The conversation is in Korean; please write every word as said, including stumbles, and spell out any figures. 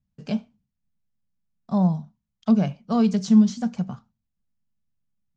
할게. 어, 오케이. 너 이제 질문 시작해봐.